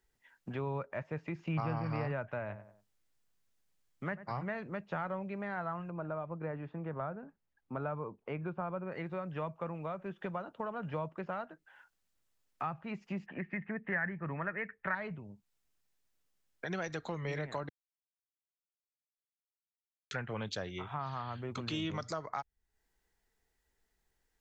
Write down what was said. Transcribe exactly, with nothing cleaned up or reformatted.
जो SSC season हाँ में हाँ दिया जाता है। मैं हाँ मैं मैं चाह रहा हूँ कि मैं अराउंड मतलब आपको ग्रेजुएशन के बाद मतलब एक दो साल बाद एक दो साल जॉब करूंगा, फिर उसके बाद ना थोड़ा मतलब जॉब के साथ आपकी इस चीज इस चीज की भी तैयारी करूँ, मतलब एक ट्राई दूं। नहीं भाई देखो, मेरे ये अकॉर्डिंग डिफरेंट होने चाहिए, हाँ हाँ हाँ बिल्कुल क्योंकि बिल्कुल। मतलब